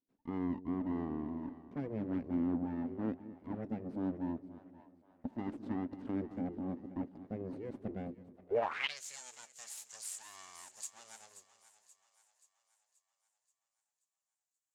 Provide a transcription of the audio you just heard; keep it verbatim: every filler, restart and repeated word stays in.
Yeah, how do you feel about this, this, uh, this one little